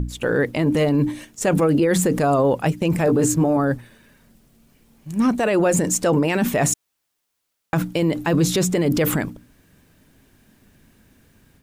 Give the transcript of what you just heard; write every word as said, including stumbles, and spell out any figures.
And then several years ago, I think I was more, not that I wasn't still manifesting, and I was just in a different